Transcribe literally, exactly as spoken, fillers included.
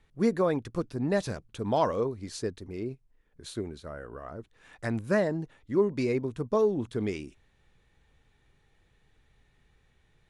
"We're going to put the net up tomorrow," he said to me, as soon as I arrived, "and then you'll be able to bowl to me."